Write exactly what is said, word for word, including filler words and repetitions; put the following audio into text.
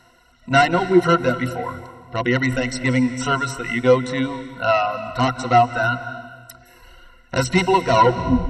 Now, I know we've heard that before. Probably every Thanksgiving service that you go to um, talks about that. As people of God,